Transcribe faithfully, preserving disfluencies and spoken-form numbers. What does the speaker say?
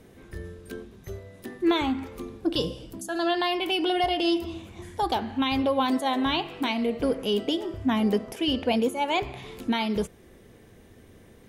nine. Okay, so നമ്മുടെ നയൻ്റെ table ഇവിടെ ready. നോക്കാം. Nine to ones are nine, nine to to eighteen, nine to three twenty seven, nine to